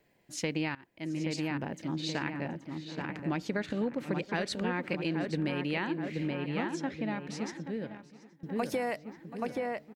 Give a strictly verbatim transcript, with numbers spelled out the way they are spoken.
C D A en ministerie van Buitenlandse Zaken. Het matje werd geroepen voor die uitspraken in de media. Wat zag je daar precies gebeuren? Wat je, wat je